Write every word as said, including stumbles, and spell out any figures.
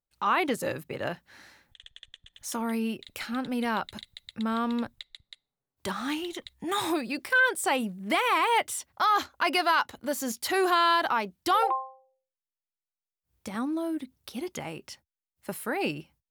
I deserve better. Sorry, can't meet up. Mum died? No, you can't say that. Oh, I give up. This is too hard. I don't... Download Get a Date for free.